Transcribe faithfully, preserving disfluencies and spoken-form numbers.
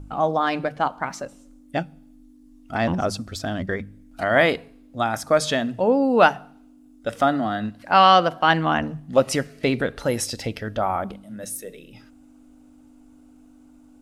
aligned with thought process. Yeah, I a thousand percent agree. All right, last question. Oh, the fun one. Oh, the fun one. What's your favorite place to take your dog in the city?